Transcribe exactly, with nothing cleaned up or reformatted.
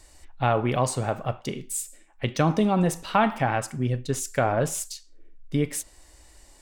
Uh, we also have updates. I don't think on this podcast we have discussed the ex-